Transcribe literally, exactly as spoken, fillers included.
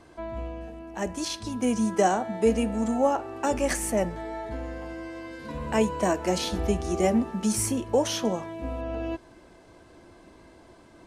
Adiskideri da bere burua agertzen. Aita Gaxitegiren bizi osoa.